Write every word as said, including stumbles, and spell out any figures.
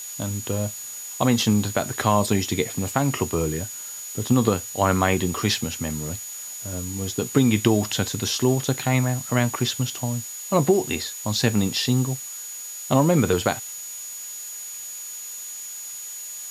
And uh, I mentioned about the cards I used to get from the fan club earlier, but another Iron Maiden Christmas memory um, was that Bring Your Daughter to the Slaughter came out around Christmas time. And I bought this on seven inch single. And I remember there was about